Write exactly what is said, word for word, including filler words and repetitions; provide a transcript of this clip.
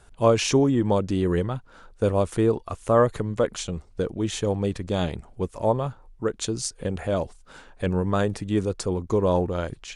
I assure you, my dear Emma, that I feel a thorough conviction that we shall meet again, with honour, riches, and health, and remain together till a good old age.